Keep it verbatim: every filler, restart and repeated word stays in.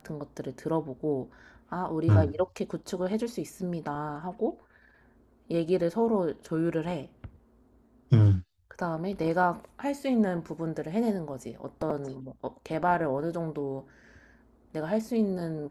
같은 것들을 들어보고 아, 우리가 음. 이렇게 구축을 해줄 수 있습니다 하고 얘기를 서로 조율을 해. 음. 그 다음에 내가 할 수 있는 부분들을 해내는 거지. 어떤 뭐, 어, 개발을 어느 정도 내가 할 수 있는